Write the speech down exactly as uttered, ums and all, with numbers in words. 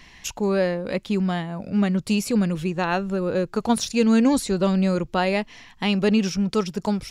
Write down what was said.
Chegou aqui uma, uma notícia, uma novidade, que consistia no anúncio da União Europeia em banir os motores de